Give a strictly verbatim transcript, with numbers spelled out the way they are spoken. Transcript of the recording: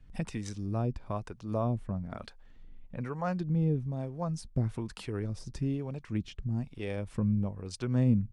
Hetty's light-hearted laugh rang out, and reminded me of my once baffled curiosity when it reached my ear from Nora's domain.